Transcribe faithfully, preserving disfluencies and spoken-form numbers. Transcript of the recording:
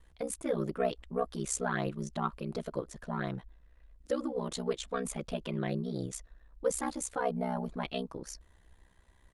and still the great rocky slide was dark and difficult to climb, though the water which once had taken my knees was satisfied now with my ankles.